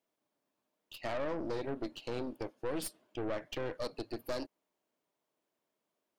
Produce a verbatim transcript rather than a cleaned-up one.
Carroll later became the first director of the Defence